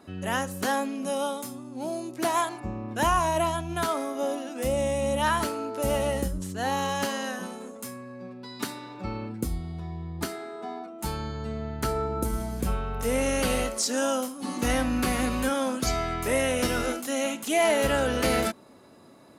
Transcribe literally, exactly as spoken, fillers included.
trazando un plan para no volver a empezar. Te echo de menos, pero te quiero lejos.